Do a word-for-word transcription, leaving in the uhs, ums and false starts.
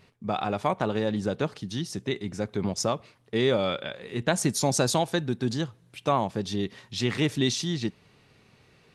Bah, à la fin, tu as le réalisateur qui dit c'était exactement ça. Et euh, et tu as cette sensation en fait de te dire putain, en fait, j'ai j'ai réfléchi, j'ai